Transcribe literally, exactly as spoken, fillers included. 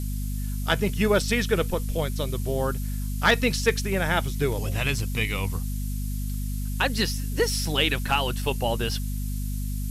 I think U S C is going to put points on the board. I think sixty and a half is doable. Boy, that is a big over. I'm just, this slate of college football this